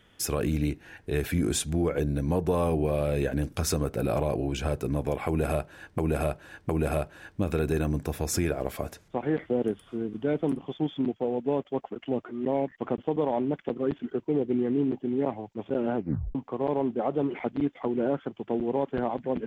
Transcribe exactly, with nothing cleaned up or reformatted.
الإسرائيلي في أسبوع مضى، ويعني انقسمت الآراء ووجهات النظر حولها حولها حولها ماذا لدينا من تفاصيل عرفات؟ صحيح فارس. بداية بخصوص المفاوضات وقف إطلاق النار، فقد صدر عن مكتب رئيس الحكومة بنيامين نتنياهو مساء هذا قرارا بعدم الحديث حول آخر تطوراتها عبر